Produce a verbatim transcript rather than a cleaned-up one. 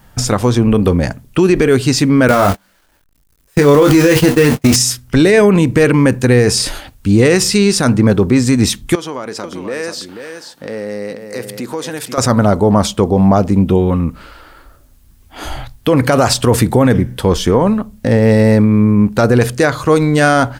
στραφώ σε τον τομέα. Τούτη η περιοχή σήμερα θεωρώ ότι δέχεται τις πλέον υπέρμετρες πιέσεις, αντιμετωπίζει τις πιο σοβαρές απειλές. Ε, ευτυχώς δεν φτάσαμε ακόμα στο κομμάτι των, των καταστροφικών επιπτώσεων. Ε, τα τελευταία χρόνια